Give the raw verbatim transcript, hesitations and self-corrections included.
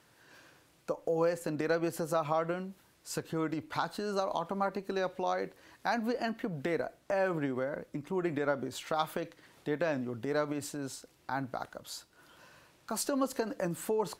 The O S and databases are hardened, security patches are automatically applied, and we encrypt data everywhere, including database traffic, data in your databases, and backups. Customers can enforce